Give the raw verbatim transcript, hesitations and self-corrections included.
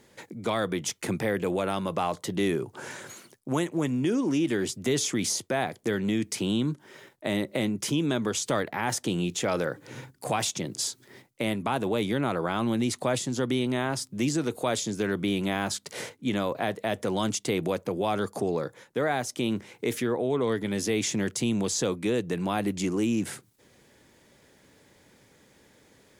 garbage compared to what I'm about to do. When when new leaders disrespect their new team and, and team members start asking each other questions, and by the way, you're not around when these questions are being asked. These are the questions that are being asked, you know, at, at the lunch table, at the water cooler. They're asking, if your old organization or team was so good, then why did you leave?